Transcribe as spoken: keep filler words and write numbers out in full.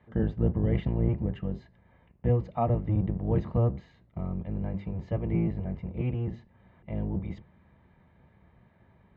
Workers' Liberation League, which was built out of the Du Bois clubs um, in the nineteen seventies and nineteen eighties, and will be